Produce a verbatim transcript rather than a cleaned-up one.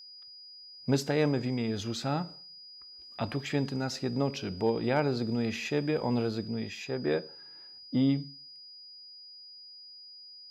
My stajemy w imię Jezusa, a Duch Święty nas jednoczy, bo ja rezygnuję z siebie, On rezygnuje z siebie i